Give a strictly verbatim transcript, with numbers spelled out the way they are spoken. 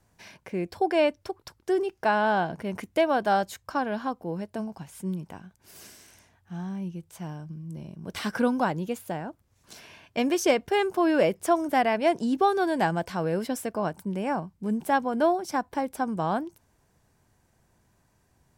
그 톡에 톡톡 뜨니까 그냥 그때마다 축하를 하고 했던 것 같습니다. 아, 이게 참, 네. 뭐 다 그런 거 아니겠어요? 엠비씨 에프엠포유 애청자라면 이 번호는 아마 다 외우셨을 것 같은데요. 문자번호 샵 팔천 번,